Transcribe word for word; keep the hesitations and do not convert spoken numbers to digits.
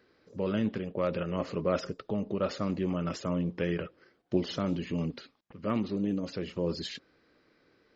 Bola entra em quadra no Afrobasket com o coração de uma nação inteira, pulsando junto. Vamos unir nossas vozes.